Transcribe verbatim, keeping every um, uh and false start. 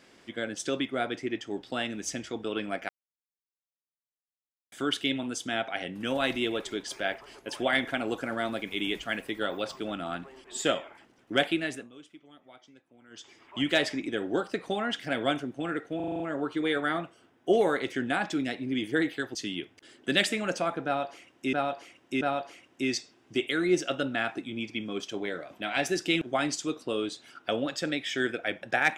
you're going to still be gravitated toward playing in the central building like I First game on this map, I had no idea what to expect. That's why I'm kind of looking around like an idiot trying to figure out what's going on. So, recognize that most people aren't watching the corners. You guys can either work the corners, kind of run from corner to corner, work your way around, or if you're not doing that, you need to be very careful to you. The next thing I want to talk about is, about, is, about is the areas of the map that you need to be most aware of. Now, as this game winds to a close, I want to make sure that I back